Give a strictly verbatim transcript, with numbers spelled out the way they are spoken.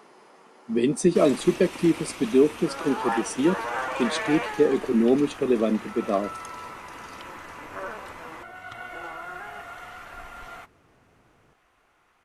Wenn sich ein subjektives Bedürfnis konkretisiert, entsteht der ökonomisch relevante Bedarf.